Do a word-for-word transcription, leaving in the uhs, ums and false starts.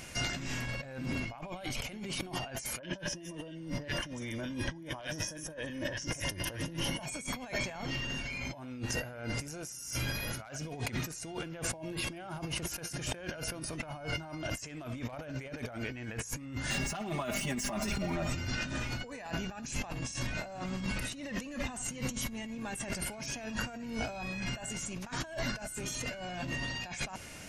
Ähm, Barbara, ich kenne dich noch als Franchise-Nehmerin der T U I, mit dem T U I Reisecenter in Essen-Kettwig, richtig? Das ist korrekt, ja. Und äh, dieses Reisebüro gibt es so in der Form nicht mehr, habe ich jetzt festgestellt, als wir uns unterhalten haben. Erzähl mal, wie war dein Werdegang in den letzten, sagen wir mal, vierundzwanzig Monaten? Oh ja, die waren spannend. Ähm, viele Dinge passiert, die ich mir niemals hätte vorstellen können, ähm, dass ich sie mache, dass ich äh, da Spaß